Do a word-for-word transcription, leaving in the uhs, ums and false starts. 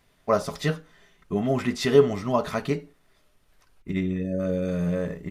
pour la sortir. Et au moment où je l'ai tiré, mon genou a craqué. Et, euh, et